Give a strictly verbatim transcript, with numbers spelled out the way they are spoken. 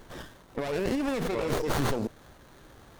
Right, even if it is, this is a